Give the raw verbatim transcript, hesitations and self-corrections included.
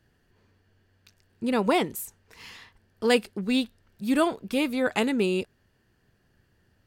you know, wins. Like we, you don't give your enemy